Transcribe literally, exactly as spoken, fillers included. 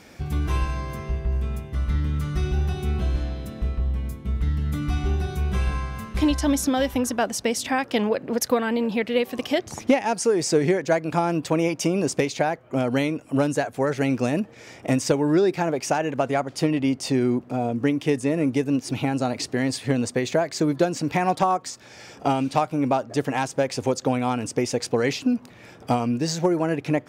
Can you tell me some other things about the Space Track and what, what's going on in here today for the kids? Yeah, absolutely. So here at DragonCon twenty eighteen, the Space Track uh, rain, runs at Forest Rain Glen. And so we're really kind of excited about the opportunity to uh, bring kids in and give them some hands-on experience here in the Space Track. So we've done some panel talks um, talking about different aspects of what's going on in space exploration. Um, this is where we wanted to connect